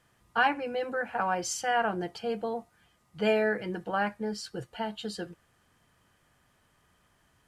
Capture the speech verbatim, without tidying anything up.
I remember how I sat on the table, there in the blackness with patches of